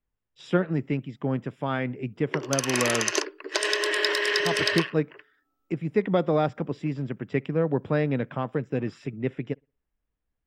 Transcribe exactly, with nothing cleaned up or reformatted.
certainly think he's going to find a different level of competition. Like, if you think about the last couple seasons in particular, we're playing in a conference that is significant.